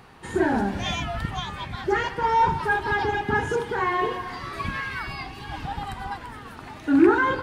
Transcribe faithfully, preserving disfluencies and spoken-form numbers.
Jatuh kepada pasukan right